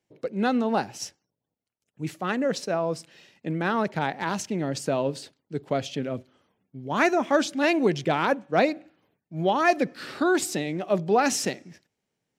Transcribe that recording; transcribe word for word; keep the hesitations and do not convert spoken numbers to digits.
But nonetheless, we find ourselves in Malachi asking ourselves the question of, why the harsh language, God, right? Why the cursing of blessings?